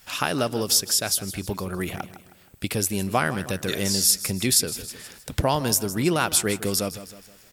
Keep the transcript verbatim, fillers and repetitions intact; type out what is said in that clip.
high level of success when people go to rehab, because the environment that they're yes. in is conducive. The problem is the relapse rate goes up